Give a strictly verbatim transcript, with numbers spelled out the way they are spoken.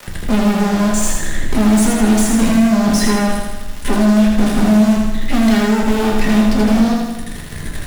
Nevertheless, there is a reason in those who have fallen before me, and I will be apparent to them.